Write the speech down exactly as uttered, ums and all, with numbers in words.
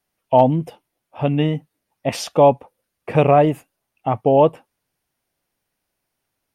Ond, hynny, esgob, cyrraedd, a bod.